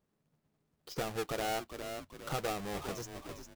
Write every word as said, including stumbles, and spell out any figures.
北の方からカバーも外す。